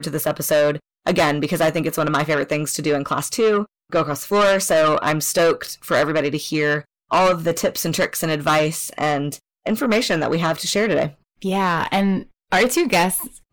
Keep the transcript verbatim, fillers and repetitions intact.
to this episode, again, because I think it's one of my favorite things to do in class too, go across the floor. So I'm stoked for everybody to hear all of the tips and tricks and advice and information that we have to share today. Yeah, and our two guests